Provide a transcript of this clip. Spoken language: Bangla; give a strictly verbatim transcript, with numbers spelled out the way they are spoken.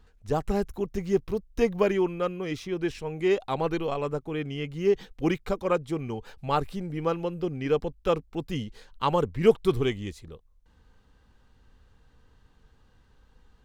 যাতায়াত করতে গিয়ে প্রত্যেকবারই অন্যান্য এশীয়দের সঙ্গে আমাদেরও আলাদা করে নিয়ে গিয়ে পরীক্ষা করার জন্য মার্কিন বিমানবন্দর নিরাপত্তার প্রতি আমার বিরক্ত ধরে গিয়েছিল।